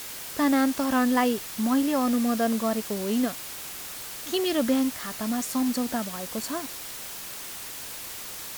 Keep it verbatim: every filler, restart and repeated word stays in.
स्थानान्तरणलाई मैले अनुमोदन गरेको होइन। के मेरो ब्याङ्क खातामा सम्झौता भएको छ?